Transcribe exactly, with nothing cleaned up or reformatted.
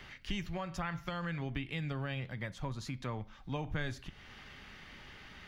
Keith One Time Thurman will be in the ring against Josecito Lopez.